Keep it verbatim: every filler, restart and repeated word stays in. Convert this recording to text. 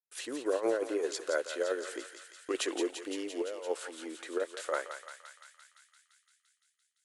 few wrong ideas about geography, which it would be well for you to rectify.